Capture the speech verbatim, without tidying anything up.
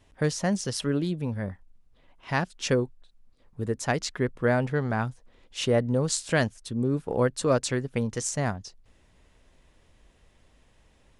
her senses were leaving her. Half choked, with a tight grip round her mouth, she had no strength to move or to utter the faintest sound.